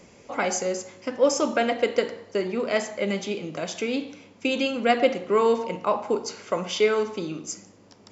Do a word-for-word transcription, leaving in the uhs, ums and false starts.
prices have also benefited the U S energy industry, feeding rapid growth in output from shale fields.